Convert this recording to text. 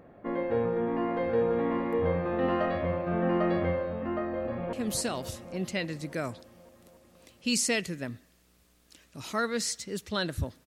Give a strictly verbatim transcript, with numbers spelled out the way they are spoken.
Himself intended to go. He said to them, "The harvest is plentiful,